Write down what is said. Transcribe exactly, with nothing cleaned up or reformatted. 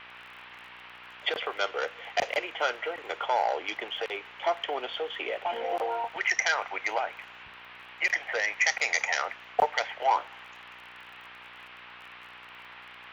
Just remember, at any time during the call, you can say, talk to an associate. Which account would you like? You can say checking account or press one.